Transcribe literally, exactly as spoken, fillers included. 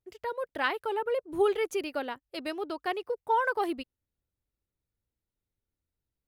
ପ୍ୟାଣ୍ଟଟା ମୁଁ ଟ୍ରାଏ କଲାବେଳେ ଭୁଲ୍‌ରେ ଚିରିଗଲା । ଏବେ ମୁଁ ଦୋକାନୀକୁ କ'ଣ କହିବି?